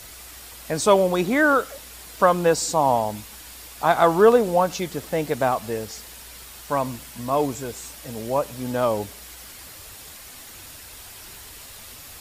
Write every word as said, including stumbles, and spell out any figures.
And so when we hear from this psalm, I, I really want you to think about this from Moses and what you know.